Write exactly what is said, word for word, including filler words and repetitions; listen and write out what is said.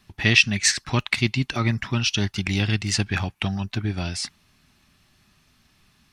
europäischen Exportkreditagenturen stellt die Leere dieser Behauptung unter Beweis.